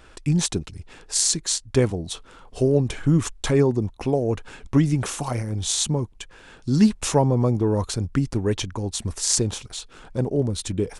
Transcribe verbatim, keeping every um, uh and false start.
Instantly, six devils, horned, hoofed, tailed, and clawed, breathing fire and smoked, leaped from among the rocks and beat the wretched goldsmith senseless and almost to death.